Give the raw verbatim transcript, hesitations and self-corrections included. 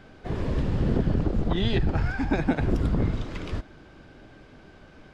Ih!